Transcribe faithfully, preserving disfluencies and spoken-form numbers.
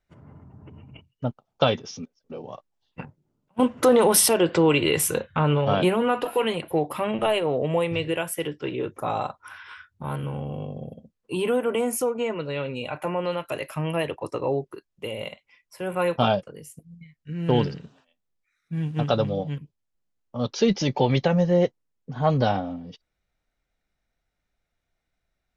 なんか深いですね、それは。本当におっしゃる通りです。あの、はい。いろんなところにこう考えを思い巡らせるというか、あの、いろいろ連想ゲームのように頭の中で考えることが多くって、それが良かっはい。たですね。うそうです。ん。うん、うん、なんかでも、うん、あの、ついついこう見た目で判断